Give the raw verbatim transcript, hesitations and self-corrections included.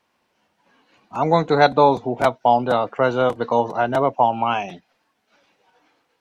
I'm going to hate those who have found their treasure because I never found mine.